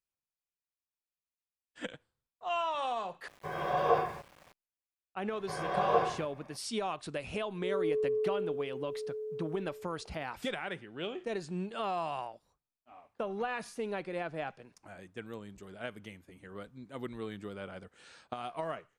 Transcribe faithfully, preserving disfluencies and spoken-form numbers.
Oh! I know this is a college show, but the Seahawks with a Hail Mary at the gun the way it looks to, to win the first half. Get out of here, really? That is, no. Oh, the last thing I could have happen. I didn't really enjoy that. I have a game thing here, but I wouldn't really enjoy that either. Uh, all right.